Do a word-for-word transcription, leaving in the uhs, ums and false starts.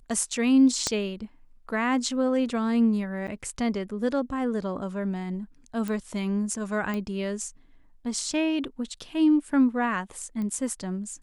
A strange shade, gradually drawing nearer, extended little by little over men, over things, over ideas, a shade which came from wraths and systems,